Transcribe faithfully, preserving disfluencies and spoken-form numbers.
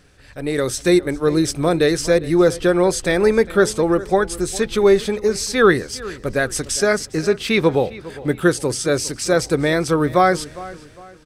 A NATO statement released Monday said U S General Stanley McChrystal reports the situation is serious, but that success is achievable. McChrystal says success demands a revised